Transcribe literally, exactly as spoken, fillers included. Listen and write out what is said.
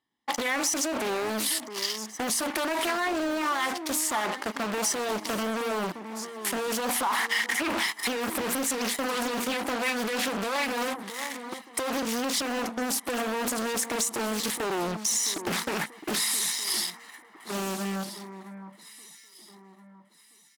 Graças a Deus. Eu sou toda aquela linha lá que tu sabe, com a cabeça querendo filosofar. E o professor de filosofia também me deixa doido, né? Todo dia chamando com uns perguntas mais questões diferentes.